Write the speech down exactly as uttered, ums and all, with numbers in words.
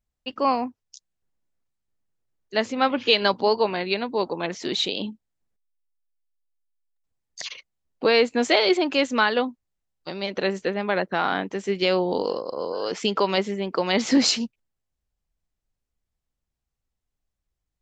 Rico. Lástima porque no puedo comer, yo no puedo comer sushi. Pues no sé, dicen que es malo mientras estás embarazada, entonces llevo cinco meses sin comer sushi.